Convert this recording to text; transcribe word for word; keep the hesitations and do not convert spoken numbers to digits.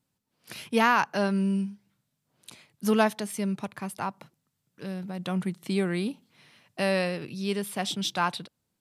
Ja, ähm, so läuft das hier im Podcast ab, äh, bei Don't Read Theory. Äh, jede Session startet